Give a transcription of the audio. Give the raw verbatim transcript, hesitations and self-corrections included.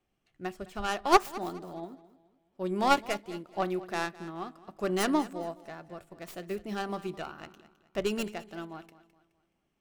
Mert hogyha már azt mondom, hogy marketing anyukáknak, akkor nem a Wolf Gábor fog eszedbe jutni, hanem a Vida Ági. Pedig mindketten a marketing.